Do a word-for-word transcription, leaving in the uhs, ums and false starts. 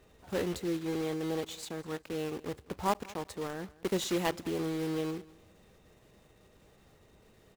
put into a union the minute she started working with the Paw Patrol tour, because she had to be in a union